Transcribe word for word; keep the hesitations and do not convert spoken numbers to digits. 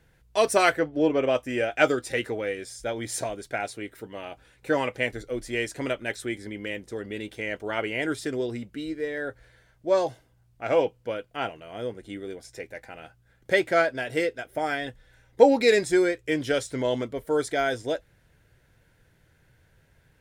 I'll talk a little bit about the uh, other takeaways that we saw this past week from uh, Carolina Panthers O T As. Coming up next week is going to be mandatory minicamp. Robbie Anderson, will he be there? Well, I hope, but I don't know. I don't think he really wants to take that kind of pay cut and that hit, that fine. But we'll get into it in just a moment. But first, guys, let